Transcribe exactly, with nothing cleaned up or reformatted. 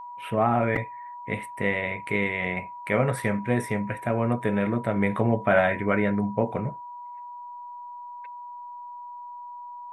suave, este, que, que bueno, siempre, siempre está bueno tenerlo también como para ir variando un poco, ¿no?